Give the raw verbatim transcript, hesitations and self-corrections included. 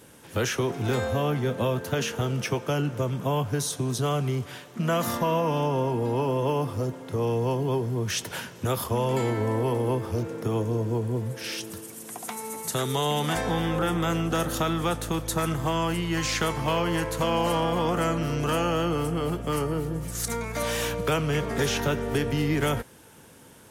و شعله های آتش همچو قلبم آه سوزانی نخواهد داشت نخواهد داشت. تمام عمر من در خلوت و تنهایی شبهای تارم رفت، غم عشقت به بیره